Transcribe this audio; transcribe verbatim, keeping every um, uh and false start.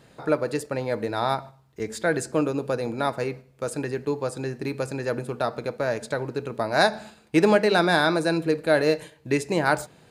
ஆப்பில் பர்ச்சேஸ் பண்ணிங்க அப்படின்னா எக்ஸ்ட்ரா டிஸ்கவுண்ட் வந்து பார்த்திங்க அப்படின்னா five percentage two percentage three percentage அப்படின்னு சொல்லிட்டு அப்பக்கப்போ எக்ஸ்ட்ரா கொடுத்துட்ருப்பாங்க. இது மட்டும் இல்லாமல் அமேசான், ஃப்ளிப்கார்டு, டிஸ்னி, ஹாட்ஸ்